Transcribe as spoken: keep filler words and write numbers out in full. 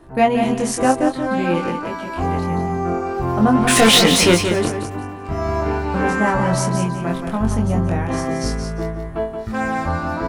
Granny had discovered and really educated him. Among professions he had first and was now one of Sydney's most promising young barristers.